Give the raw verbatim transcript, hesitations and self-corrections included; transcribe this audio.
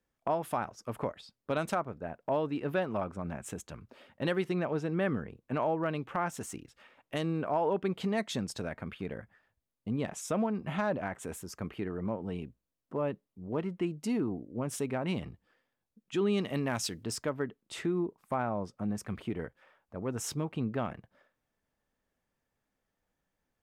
All files, of course, but on top of that, all the event logs on that system, and everything that was in memory, and all running processes, and all open connections to that computer. And yes, someone had accessed this computer remotely, but what did they do once they got in? Julian and Nasser discovered two files on this computer that were the smoking gun.